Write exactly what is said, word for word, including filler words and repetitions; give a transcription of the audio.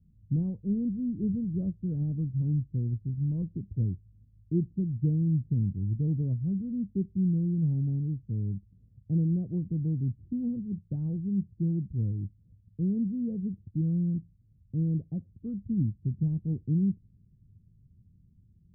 Now, Angie isn't just your average home services marketplace. It's a game changer with over one hundred fifty million homeowners served and a network of over two hundred thousand skilled pros. Angie has experience and expertise to tackle any